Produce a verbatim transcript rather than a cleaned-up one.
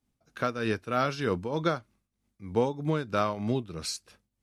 Kada je tražio Boga, Bog mu je dao mudrost.